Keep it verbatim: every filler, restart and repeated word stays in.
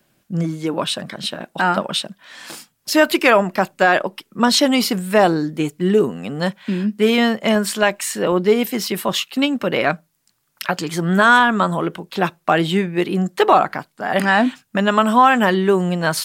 nio år sedan kanske, åtta ja. år sedan. Så jag tycker om katter och man känner ju sig väldigt lugn. Mm. Det är ju en slags, och det finns ju forskning på det, att liksom när man håller på och klappar djur, inte bara katter, Nej. men när man har den här lugna